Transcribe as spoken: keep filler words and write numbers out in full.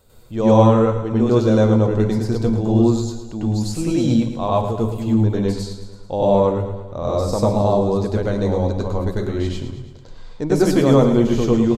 your Windows eleven operating system goes to sleep after a few minutes or uh, some hours depending on the configuration. In this video, I'm going to show you